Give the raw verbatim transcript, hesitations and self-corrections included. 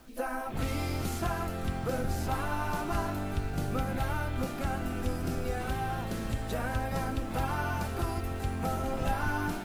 Tak bisa bersama menaklukkan dunia. Jangan takut melangkah.